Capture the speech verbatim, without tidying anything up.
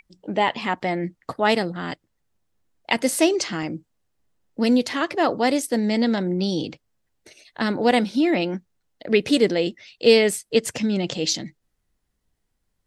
that happen quite a lot. At the same time, when you talk about what is the minimum need, um, what I'm hearing repeatedly is it's communication.